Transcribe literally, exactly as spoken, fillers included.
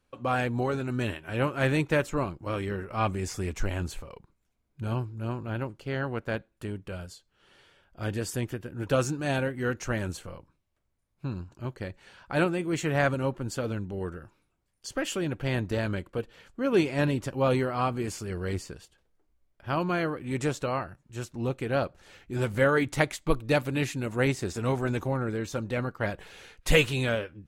by more than a minute. I don't. I think that's wrong. Well, you're obviously a transphobe. No, no, I don't care what that dude does. I just think that it doesn't matter. You're a transphobe. Hmm, okay. I don't think we should have an open southern border, especially in a pandemic, but really any time. Well, you're obviously a racist. How am I? A, you just are. Just look it up. You're the very textbook definition of racist. And over in the corner, there's some Democrat taking a